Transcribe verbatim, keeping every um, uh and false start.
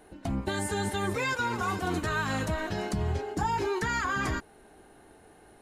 This is the rhythm of the night.